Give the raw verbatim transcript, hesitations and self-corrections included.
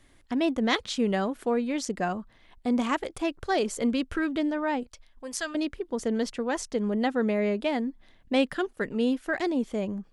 I made the match, you know, four years ago, and to have it take place and be proved in the right, when so many people said Mister Weston would never marry again, may comfort me for anything.